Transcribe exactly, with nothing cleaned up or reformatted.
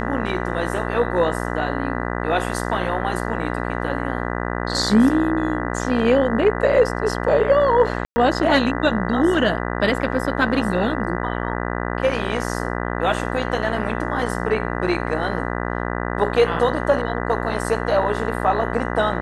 bonito, mas eu, eu gosto da língua. Eu acho o espanhol mais bonito que o italiano. Gente, eu detesto espanhol. Eu acho é, a língua dura. Parece que a pessoa tá brigando. Que isso? Eu acho que o italiano é muito mais brigando. Porque ah. todo italiano que eu conheci até hoje, ele fala gritando.